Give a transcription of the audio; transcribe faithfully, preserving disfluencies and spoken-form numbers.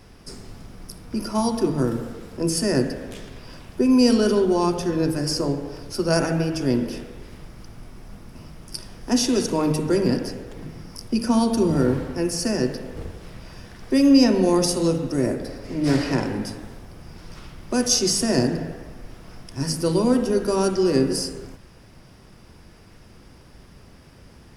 He called to her and said, "Bring me a little water in a vessel so that I may drink." As she was going to bring it, he called to her and said, "Bring me a morsel of bread in your hand." But she said, "As the Lord your God lives,